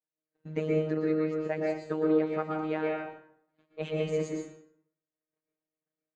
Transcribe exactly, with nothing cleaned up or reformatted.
dentro de nuestra historia familiar. En ese